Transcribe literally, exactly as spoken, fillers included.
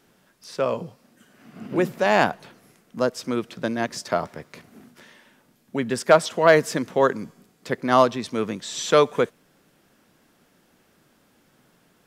So with that, let's move to the next topic. We've discussed why it's important. Technology is moving so quickly.